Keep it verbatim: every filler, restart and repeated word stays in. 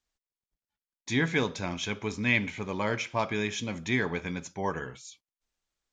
Deerfield Township was named for the large population of deer within its borders.